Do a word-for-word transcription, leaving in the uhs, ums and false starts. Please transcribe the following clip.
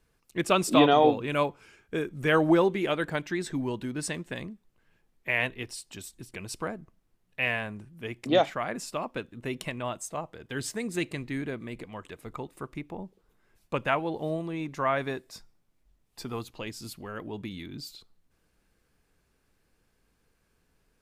It's unstoppable. You know, you know uh, there will be other countries who will do the same thing, and it's just it's going to spread. And they can yeah. try to stop it. They cannot stop it. There's things they can do to make it more difficult for people, but that will only drive it to those places where it will be used.